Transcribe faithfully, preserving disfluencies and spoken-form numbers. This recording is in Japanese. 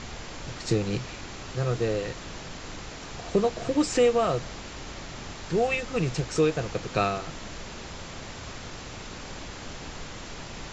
作中に。なので、この構成は、どういう風に着想を得たのかとか、